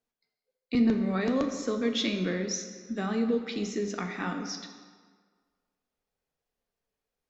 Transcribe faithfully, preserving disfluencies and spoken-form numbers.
In the royal silver chambers, valuable pieces are housed.